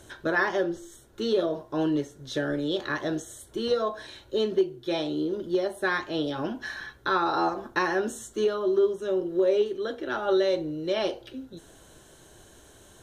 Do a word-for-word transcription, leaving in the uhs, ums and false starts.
But I am still on this journey. I am still in the game. Yes, I am. Uh, I am still losing weight. Look at all that neck.